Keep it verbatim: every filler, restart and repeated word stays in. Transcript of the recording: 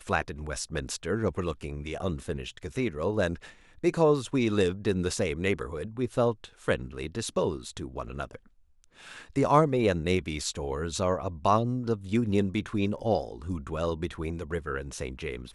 flat in Westminster overlooking the unfinished cathedral, and because we lived in the same neighborhood, we felt friendly disposed to one another. The Army and Navy Stores are a bond of union between all who dwell between the river and Saint James